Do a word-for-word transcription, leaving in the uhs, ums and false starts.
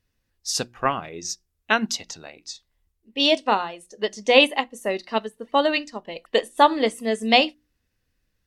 surprise and titillate. Be advised that today's episode covers the following topics that some listeners may